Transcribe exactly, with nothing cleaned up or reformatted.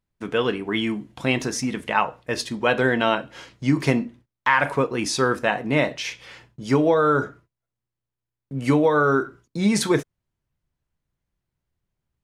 ability where you plant a seed of doubt as to whether or not you can adequately serve that niche, your, your ease with